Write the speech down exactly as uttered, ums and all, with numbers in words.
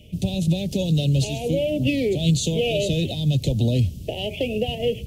path back on then, Missus Uh, will do. Try and sort yeah. this out amicably. I think that is